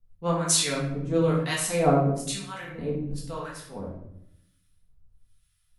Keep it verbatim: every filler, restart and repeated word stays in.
Well, monsieur, the jeweler of S A R gets two hundred eighty pistoles for it.